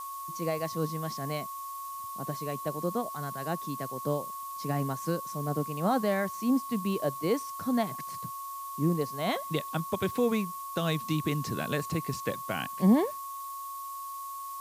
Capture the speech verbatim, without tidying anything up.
違いが生じましたね。私が言ったこととあなたが聞いたこと違います。そんな時には There seems to be a disconnect と言うんですね。Yeah, but before we dive deep into that, let's take a step back. Mm-hmm.